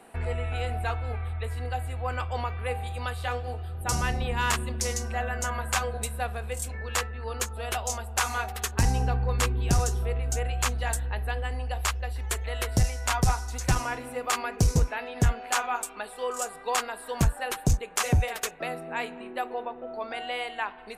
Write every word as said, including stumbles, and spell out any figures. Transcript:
Leli enzaku leswi nga si vona o magrevi I mashangu tsamani hasi mphendlela na masangu nisaveve chuguleti hono byela o ma stomach aninga komeki I was very very injured anzanga ninga fika xibedlele xa Letaba swihlamarise va matiko tani na mhlava my soul was gone I saw myself in the grave the best I did ko va ku khomelela